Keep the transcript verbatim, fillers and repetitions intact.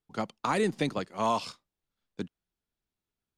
woke up. I didn't think like, oh, the